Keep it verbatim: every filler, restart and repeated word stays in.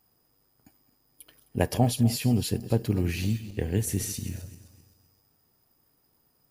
La transmission de cette pathologie est récessive.